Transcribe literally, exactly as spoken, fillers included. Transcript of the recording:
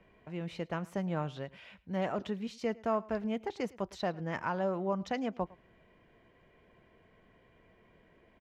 Bawią się tam seniorzy. E, Oczywiście to pewnie też jest potrzebne, ale łączenie